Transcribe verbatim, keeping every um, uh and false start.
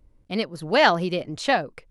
And it was well he didn't choke.